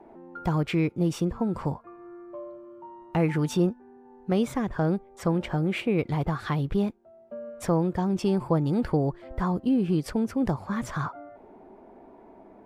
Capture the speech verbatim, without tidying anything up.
导致内心痛苦。而如今，梅萨腾从城市来到海边，从钢筋混凝土到郁郁葱葱的花草。